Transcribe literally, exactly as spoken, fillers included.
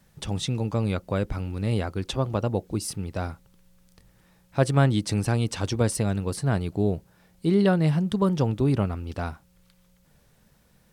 정신건강의학과에 방문해 약을 처방받아 먹고 있습니다. 하지만 이 증상이 자주 발생하는 것은 아니고 일 년에 한두 번 정도 일어납니다.